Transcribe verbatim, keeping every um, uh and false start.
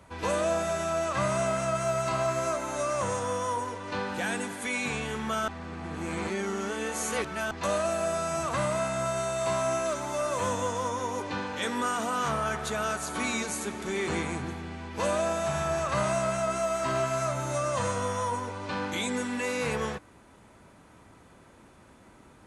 Oh, oh, oh, can you feel my hearing signal? Oh, oh, oh, and my heart just feels the pain. Oh, oh, oh, in the name of